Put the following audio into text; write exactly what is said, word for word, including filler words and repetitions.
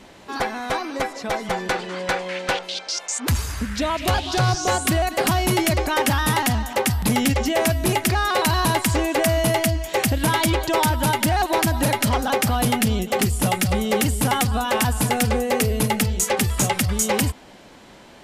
जब जब देखै करा डीजे विकास रे राइटर देवन देखल कैनी नीतीश विश्वास रे।